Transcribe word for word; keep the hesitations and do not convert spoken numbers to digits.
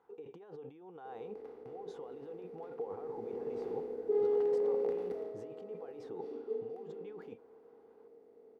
এতিয়া যদিও নাই মোৰ ছোৱালীজনীক মই পঢ়াৰ সুবিধা দিছোঁ যথেষ্টখিনি যিখিনি পাৰিছোঁ মোৰ যদিও শিক